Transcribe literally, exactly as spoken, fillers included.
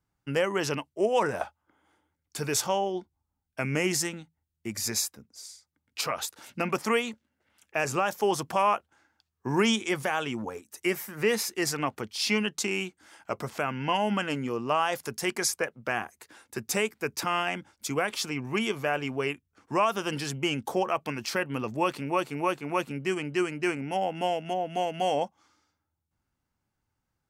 There is an order to this whole amazing existence. Trust. Number three, as life falls apart, reevaluate. If this is an opportunity, a profound moment in your life to take a step back, to take the time to actually reevaluate rather than just being caught up on the treadmill of working, working, working, working, doing, doing, doing, more, more, more, more, more,